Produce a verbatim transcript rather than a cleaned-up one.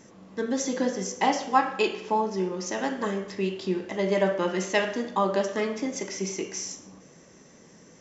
Number sequence is S one eight four zero seven nine three Q and date of birth is seventeen August nineteen sixty six